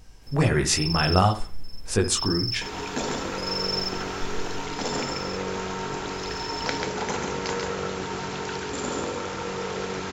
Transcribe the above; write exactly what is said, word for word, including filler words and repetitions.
"Where is he, my love?" said Scrooge.